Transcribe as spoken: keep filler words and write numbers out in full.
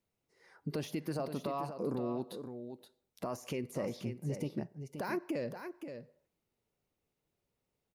Und dann steht das Auto steht da, das Auto rot, da, rot, das Kennzeichen. Das Kennzeichen. Und ich denke mir, danke, danke.